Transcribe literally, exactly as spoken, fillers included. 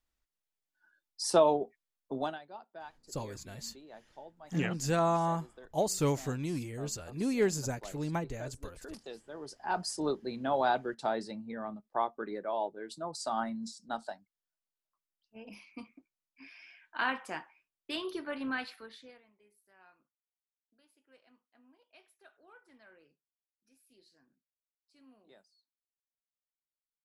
So when I got back to it's always nice. I called my and uh, also for New Year's, uh, New Year's is actually my dad's birthday. The truth is, there was absolutely no advertising here on the property at all. There's no signs, nothing. Okay. Arta, thank you very much for sharing this um, basically an extraordinary decision to move. Yes.